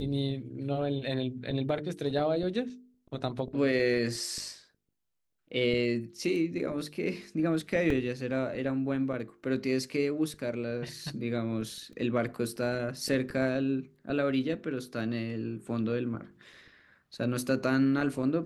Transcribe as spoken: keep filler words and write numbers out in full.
¿Y ni no en, en el, en el barco estrellado hay ollas? ¿O tampoco? Pues eh, sí, digamos que, digamos que Ayuyas era, era un buen barco, pero tienes que buscarlas, digamos, el barco está cerca al- a la orilla, pero está en el fondo del mar. O sea, no está tan al fondo,